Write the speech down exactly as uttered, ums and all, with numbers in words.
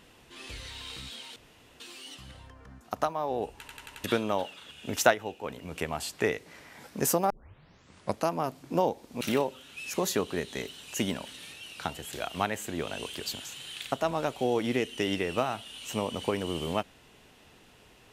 頭を自分の向きたい方向に向けまして、でその頭の向きを少し遅れて次の関節が真似するような動きをします。頭がこう揺れていればその残りの部分は